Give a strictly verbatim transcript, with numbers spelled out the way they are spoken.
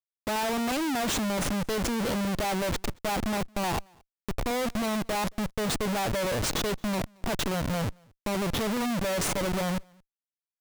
While the main motion was busied and endeavored to drop my flat, the cold hand grasped fiercely about that it was shaking it petulantly, while the dribbling voice said again,